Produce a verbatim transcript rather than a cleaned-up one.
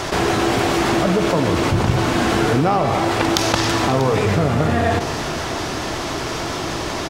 I just from and now I work.